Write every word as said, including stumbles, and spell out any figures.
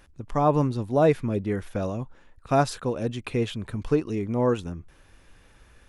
The problems of life, my dear fellow, classical education completely ignores them.